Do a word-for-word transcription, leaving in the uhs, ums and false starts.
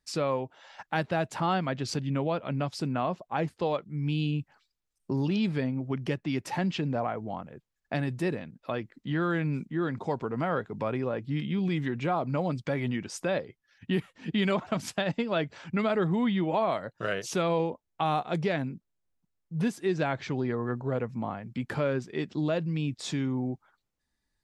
So at that time, I just said, you know what, enough's enough. I thought me leaving would get the attention that I wanted, and it didn't. Like, you're in you're in corporate America, buddy. Like, you you leave your job, no one's begging you to stay. You you know what I'm saying? Like, no matter who you are. Right. So uh, again, this is actually a regret of mine, because it led me to